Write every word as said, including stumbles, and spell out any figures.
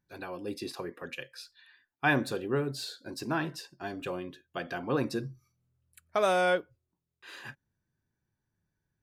and our latest hobby projects. I am Tony Rhodes, and tonight I am joined by Dan Willington. Hello.